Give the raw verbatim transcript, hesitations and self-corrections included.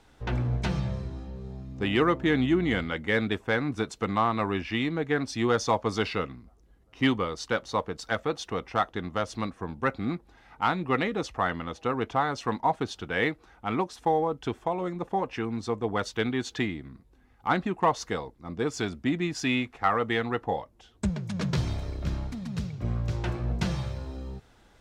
The European Union again defends its banana regime against U S opposition. Cuba steps up its efforts to attract investment from Britain, and Grenada's Prime Minister retires from office today and looks forward to following the fortunes of the West Indies team. I'm Hugh Crossgill, and this is B B C Caribbean Report.